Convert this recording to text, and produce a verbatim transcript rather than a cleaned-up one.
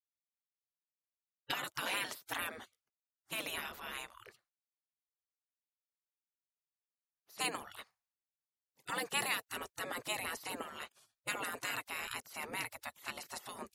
Arto Hellström, hiljaa vaivon. Sinulle. Olen kirjoittanut tämän kirjan sinulle, jolle on tärkeää etsiä merkityksellistä suuntaa